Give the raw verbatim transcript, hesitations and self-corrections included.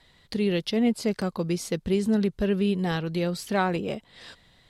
Tri rečenice kako bi se priznali prvi narodi Australije.